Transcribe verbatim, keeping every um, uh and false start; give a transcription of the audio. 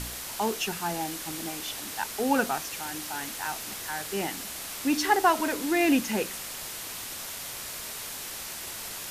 ultra high-end combination that all of us try and find out in the Caribbean. We chat about what it really takes